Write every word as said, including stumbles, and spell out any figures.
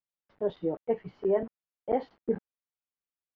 Una administració eficient és irrenunciable.